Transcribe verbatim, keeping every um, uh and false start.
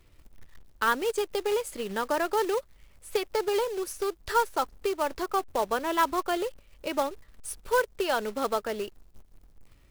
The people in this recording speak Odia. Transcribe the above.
ଆମେ ଯେତେବେଳେ ଶ୍ରୀନଗର ଗଲୁ, ସେତେବେଳେ ମୁଁ ଶୁଦ୍ଧ ଶକ୍ତିବର୍ଦ୍ଧକ ପବନ ଲାଭ କଲି ଏବଂ ସ୍ଫୁର୍ତ୍ତି ଅନୁଭବ କଲି।